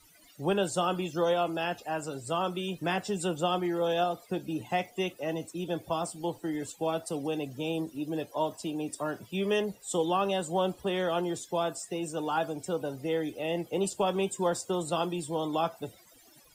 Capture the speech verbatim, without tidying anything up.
Win a Zombies Royale match as a zombie. Matches of Zombie Royale could be hectic, and it's even possible for your squad to win a game even if all teammates aren't human, so long as one player on your squad stays alive until the very end. Any squad mates who are still zombies will unlock the